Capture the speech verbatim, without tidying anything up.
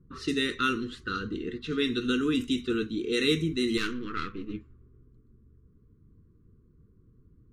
Abside al-Mustadi, ricevendo da lui il titolo di eredi degli Almoravidi.